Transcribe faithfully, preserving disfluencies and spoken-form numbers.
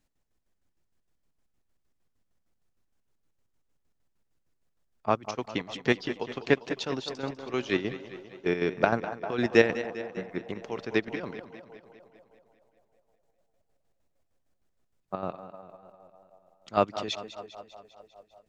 Abi çok iyiymiş. Peki AutoCAD'te çalıştığım projeyi e, ben Poly'de e, import edebiliyor muyum? Aa, abi keşke.